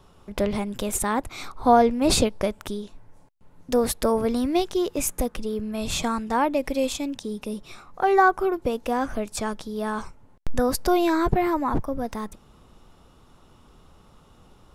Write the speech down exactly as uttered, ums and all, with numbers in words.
दुल्हन के साथ हॉल में शिरकत की। दोस्तों, वलीमे की इस तकरीब में शानदार डेकोरेशन की गई और लाखों रुपए का खर्चा किया। दोस्तों, यहाँ पर हम आपको बताते